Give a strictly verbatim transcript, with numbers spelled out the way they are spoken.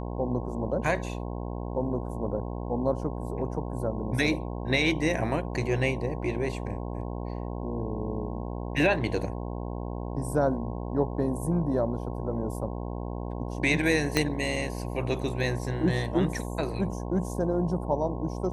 on dokuz model. Kaç? on dokuz model. Onlar çok güzel. O çok güzeldi mesela. Ne, neydi ama? Clio neydi? bir beş mi? Hmm. Dizel miydi o da? Dizel. Yok, benzindi yanlış hatırlamıyorsam. bir benzin mi? sıfır dokuz benzin mi? Onu çok fazla. üç sene önce falan üç dört